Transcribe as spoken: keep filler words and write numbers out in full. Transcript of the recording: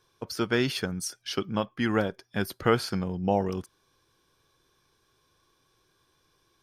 Observations should not be read as personal morals.